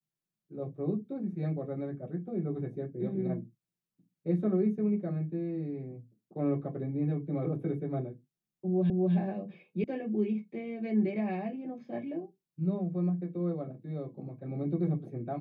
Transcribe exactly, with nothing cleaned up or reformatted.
los productos y se iban guardando en el carrito y luego se hacía el pedido Ujú. final. Eso lo hice únicamente con lo que aprendí en las últimas dos, tres semanas. Wow. ¿Y esto lo pudiste vender a alguien, usarlo? No, fue más que todo evaluativo, como que al momento que se presentaba